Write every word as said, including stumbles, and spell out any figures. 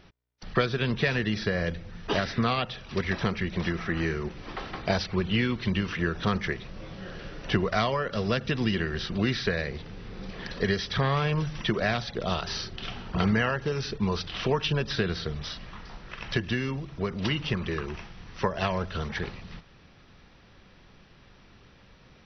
President Kennedy said, "Ask not what your country can do for you, ask what you can do for your country." To our elected leaders, we say, it is time to ask us, America's most fortunate citizens, to do what we can do for our country.